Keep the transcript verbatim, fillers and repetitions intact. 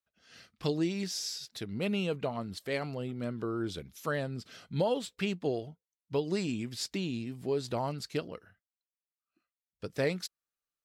police, to many of Dawn's family members and friends, most people believed Steve was Dawn's killer. But thanks